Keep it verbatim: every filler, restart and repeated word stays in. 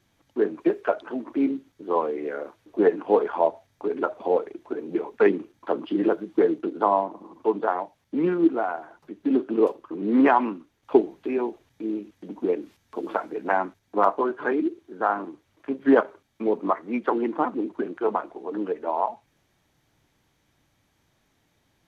quyền tiếp cận thông tin, rồi quyền hội họp, quyền lập hội, quyền biểu tình, thậm chí là cái quyền tự do tôn giáo, như là cái lực lượng nhằm thủ tiêu cái chính quyền Cộng sản Việt Nam. Và tôi thấy rằng cái việc một mặt ghi trong hiến pháp những quyền cơ bản của con người đó